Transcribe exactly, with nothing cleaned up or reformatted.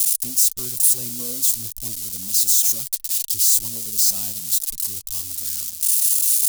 faint spurt of flame rose from the point where the missile struck. He swung over the side and was quickly upon the ground.